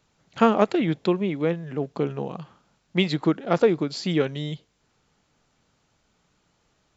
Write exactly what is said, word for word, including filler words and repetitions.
!huh! I thought you told me you went local no ah means you could I thought you could see your knee